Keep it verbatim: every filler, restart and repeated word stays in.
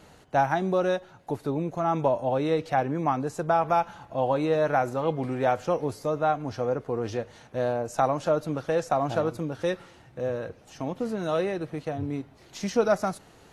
در همین باره گفتگو می‌کنم با آقای کریمی مهندس برق و آقای رزاق بلوری افشار استاد و مشاور پروژه. سلام شبتون بخیر. سلام شبتون بخیر. شما تو زندگی آقای دکتر کریمی چی شد اصلا